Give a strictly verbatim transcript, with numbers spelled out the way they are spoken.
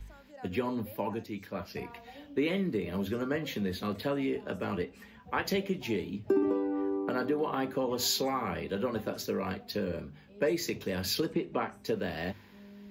A John Fogerty classic. The ending, I was going to mention this, I'll tell you about it. I take a G and I do what I call a slide. I don't know if that's the right term. Basically, I slip it back to there.